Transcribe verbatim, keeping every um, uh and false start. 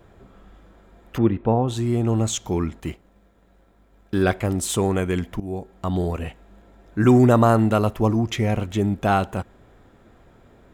Tu riposi e non ascolti la canzone del tuo amore. Luna manda la tua luce argentata